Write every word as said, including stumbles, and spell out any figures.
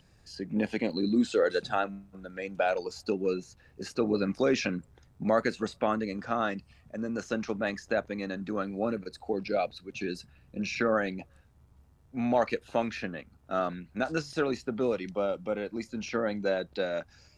significantly looser at a time when the main battle is still was is still with inflation, markets responding in kind, and then the central bank stepping in and doing one of its core jobs, which is ensuring market functioning, um, not necessarily stability, but but at least ensuring that uh,